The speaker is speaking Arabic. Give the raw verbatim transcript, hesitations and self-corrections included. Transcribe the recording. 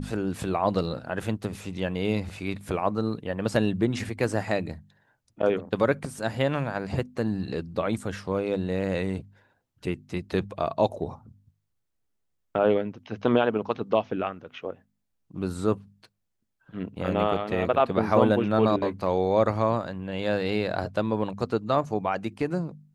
في ال- في العضل، عارف انت في يعني ايه في في العضل، يعني مثلا البنش فيه كذا حاجة. ايوه. فكنت بركز احيانا على الحتة ال- الضعيفة شوية اللي هي ايه، ت- ت- تبقى اقوى. ايوه انت بتهتم يعني بنقاط الضعف اللي عندك شويه. بالظبط. مم. يعني انا كنت انا كنت بلعب بحاول بنظام بوش ان انا بول ليج. اطورها ان هي ايه اهتم بنقاط الضعف، وبعد كده